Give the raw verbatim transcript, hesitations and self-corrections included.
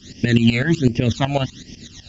many years until someone